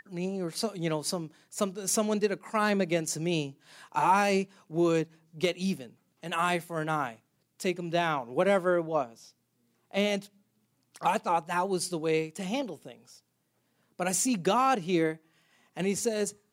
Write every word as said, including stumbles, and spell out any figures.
me, or so, you know, some some someone did a crime against me, I would get even, an eye for an eye, take them down, whatever it was. And I thought that was the way to handle things. But I see God here, and he says,